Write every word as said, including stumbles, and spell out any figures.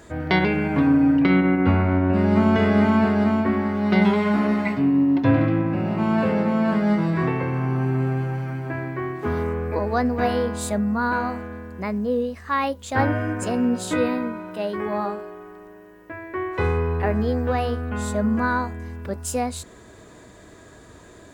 我问为什么那女孩真简讯给我，而你为什么不接受？